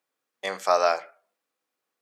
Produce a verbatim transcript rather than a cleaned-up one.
enfadar.